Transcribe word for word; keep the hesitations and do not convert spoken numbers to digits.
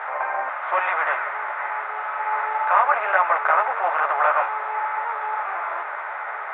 சொல்லிவிடு. காவல் இல்லாமல் களவு போகிறது உலகம்.